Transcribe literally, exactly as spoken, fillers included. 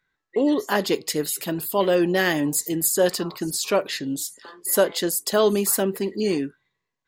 All adjectives can follow nouns in certain constructions, such as "tell me something new".